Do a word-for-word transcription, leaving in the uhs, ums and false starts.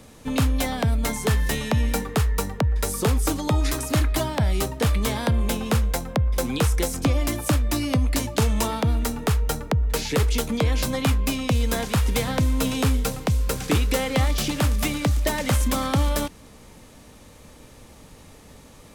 Меня назови. Солнце в лужах сверкает огнями, низко стелется дымкой туман, шепчет нежно рябина ветвями. Ты горячий любви талисман.